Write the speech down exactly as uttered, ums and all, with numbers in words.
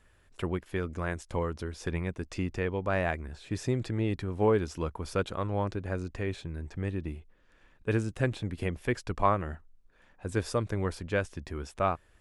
Mister Wickfield glanced towards her, sitting at the tea table by Agnes. She seemed to me to avoid his look with such unwonted hesitation and timidity that his attention became fixed upon her, as if something were suggested to his thought.